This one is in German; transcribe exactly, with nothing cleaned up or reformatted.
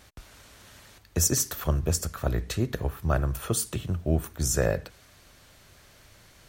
Es ist von bester Qualität auf meinem fürstlichen Hof gesät.